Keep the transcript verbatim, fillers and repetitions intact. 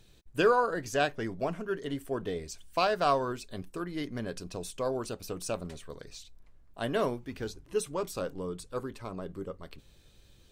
There are exactly one hundred eighty-four days, five hours, and thirty-eight minutes until Star Wars Episode seven is released. I know because this website loads every time I boot up my computer.